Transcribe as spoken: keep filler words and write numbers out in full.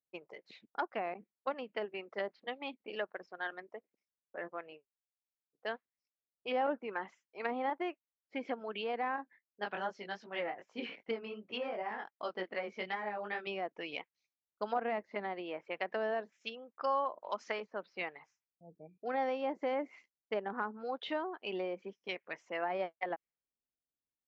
Vintage. Okey, bonito el vintage. No es mi estilo personalmente, pero es bonito. Y la última, s imagínate si se muriera no, perdón, si no se muriera, si te mintiera o te traicionara una amiga tuya, ¿cómo reaccionarías? Y acá te voy a dar cinco o seis opciones. Okey. Una de ellas es, te enojas mucho y le decís que, pues, se vaya a la